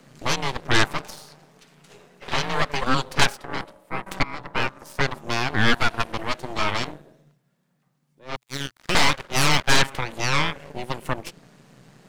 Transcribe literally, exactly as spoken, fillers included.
We know the prophets. We know what the Old Testament foretold about the Son of Man, all that have been written therein. Well, you heard year after year, even from